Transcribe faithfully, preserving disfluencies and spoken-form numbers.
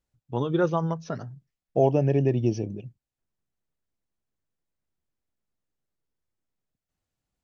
Bana biraz anlatsana. Orada nereleri gezebilirim?